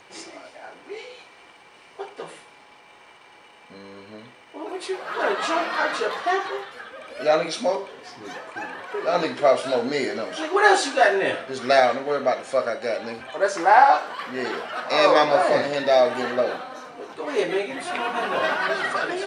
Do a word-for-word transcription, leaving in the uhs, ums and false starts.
This nigga got weed? What the f? Mm-hmm. What would you put? A joint out your pepper? Y'all niggas smoke? Y'all niggas probably smoke me or nothing. Like, what else you got in there? It's loud. Don't worry about the fuck I got, nigga. Oh, that's loud? Yeah. And oh, my motherfucking hen dog getting low. Go ahead, man. Get some more hen dog.